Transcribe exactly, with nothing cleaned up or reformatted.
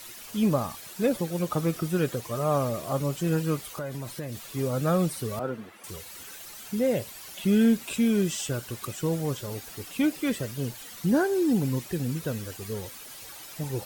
今、ね、そこの壁崩れたから、あの駐車場使えませんっていうアナウンスはあるんですよ。で、救急車とか消防車多くて、救急車に何人も乗ってるの見たんだけど、なんか